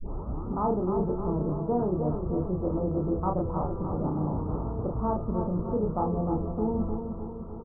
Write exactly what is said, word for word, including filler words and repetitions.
I believe this one is very risky because it may be the other parts of the animal. The parts that are considered by men as food